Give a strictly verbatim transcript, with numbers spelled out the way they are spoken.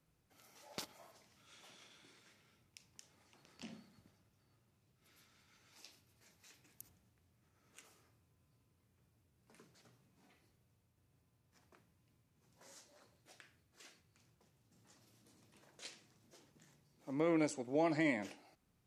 I'm moving this with one hand.